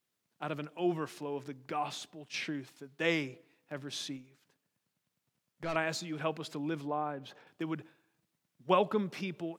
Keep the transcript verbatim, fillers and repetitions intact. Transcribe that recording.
out of an overflow of the gospel truth that they have received. God, I ask that you would help us to live lives that would welcome people